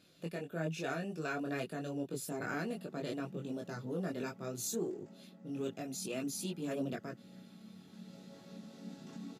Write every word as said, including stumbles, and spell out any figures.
Tekan kerajaan telah menaikkan umur persaraan kepada enam puluh lima tahun adalah palsu. Menurut M C M C, pihaknya mendapat